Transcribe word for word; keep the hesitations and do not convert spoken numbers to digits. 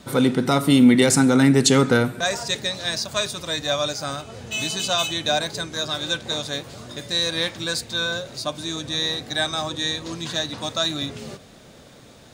Ali पिताफ़ी media से ॻाल्हाईंदे चयो त राइस चेकिंग ऐं सफ़ाई सुथराई के हवाले से डीसी साहब की डायरेक्शन से असां विजिट कयोसीं। हिते रेट लिस्ट सब्जी हुजे किराना हुजे उन शइ जी कोताही हुई।